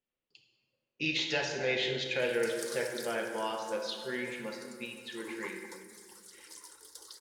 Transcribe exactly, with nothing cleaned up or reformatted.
Each destination's treasure is protected by a boss that Scrooge must defeat to retrieve.